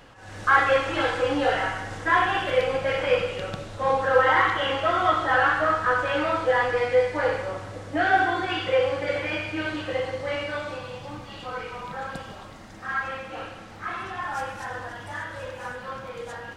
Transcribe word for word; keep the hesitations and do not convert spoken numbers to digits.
Atención, señora. Salga y pregunte precio. Comprobará que en todos los trabajos hacemos grandes descuentos. No lo dude y pregunte precios y presupuestos sin ningún tipo de compromiso. Atención. Ha llegado a esta localidad el camión del camión.